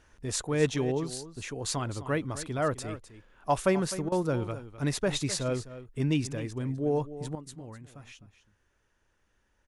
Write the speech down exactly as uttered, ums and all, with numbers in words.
Their square jaws, the sure sign of a great muscularity, are famous the world over, and especially so in these days when war is once more in fashion.